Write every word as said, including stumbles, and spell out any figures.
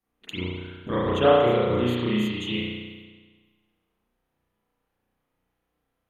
Про початки Запорізької Січі.